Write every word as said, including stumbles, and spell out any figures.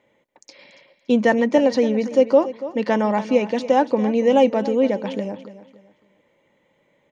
Interneten lasai ibiltzeko mekanografia ikastea komeni dela aipatu du irakasleak.